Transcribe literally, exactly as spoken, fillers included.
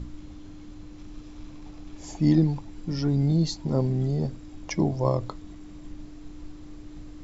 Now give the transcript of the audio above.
фильм женись на мне чувак